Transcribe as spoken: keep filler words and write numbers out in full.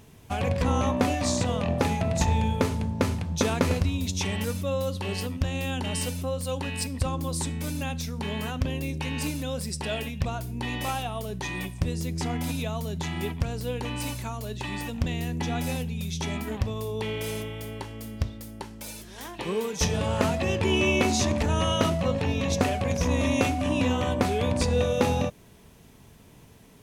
I'd accomplished something too. Jagadish Chandra Bose was a man, I suppose. Oh, it seems almost supernatural how many things he knows. He studied botany, biology, physics, archaeology at Presidency College. He's the man, Jagadish Chandra Bose. Oh, Jagadish accomplished everything he undertook.